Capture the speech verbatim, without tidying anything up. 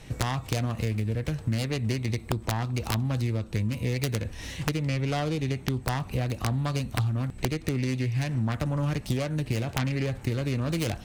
Park යනවා ඒ ගෙදරට. මේ වෙද්දී ඩිටෙක්ටිව් පාක්ගේ අම්මා ජීවත් වෙන්නේ ඒ ගෙදර. ඉතින් මේ වෙලාවේදී ඩිටෙක්ටිව් පාක් එයාගේ අම්මගෙන් අහනවා ඩිටෙක්ටිව් ලී ජුහන් මට මොනවා හරි කියන්න කියලා පණිවිඩයක් තියලා තියෙනවද කියලා.